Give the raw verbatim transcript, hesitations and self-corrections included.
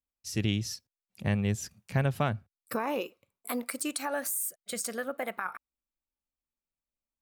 cities, and it's kind of fun. Great. And could you tell us just a little bit about